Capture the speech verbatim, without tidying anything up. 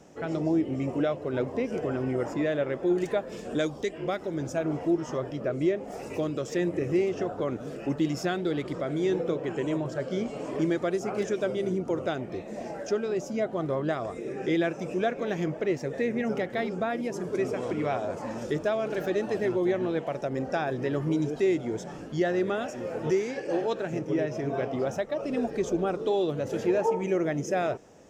Muy vinculados con la U T E C y con la Universidad de la República. La U T E C va a comenzar un curso aquí también con docentes de ellos, con, utilizando el equipamiento que tenemos aquí, y me parece que eso también es importante. Yo lo decía cuando hablaba, el articular con las empresas. Ustedes vieron que acá hay varias empresas privadas, estaban referentes del gobierno departamental, de los ministerios y además de otras entidades educativas. Acá tenemos que sumar todos, la sociedad civil organizada.